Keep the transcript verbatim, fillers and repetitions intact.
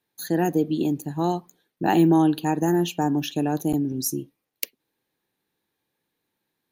خرد بی انتها و اعمال کردنش بر مشکلات امروزی